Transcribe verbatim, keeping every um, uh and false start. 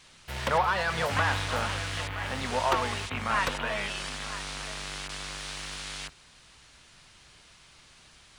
No, I am your master, and you will always be my slave.